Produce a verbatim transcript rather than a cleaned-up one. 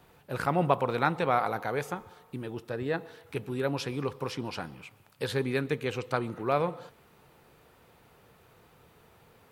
El jamón va por delante, va a la cabeza y me gustaría que pudiéramos seguir los próximos años. Es evidente que eso está vinculado